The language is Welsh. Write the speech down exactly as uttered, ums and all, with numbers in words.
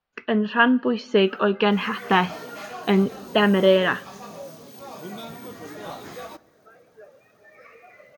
yn rhan bwysig o'i genhadaeth yn Demerara.